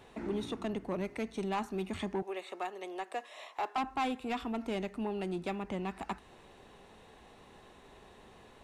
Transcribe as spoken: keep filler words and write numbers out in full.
bu ñu sukkandikoo rek ci laas mi joxe boobu le xibaar nañ nag papa yi ki nga xamante ne rek moom la ñu jamate nag ak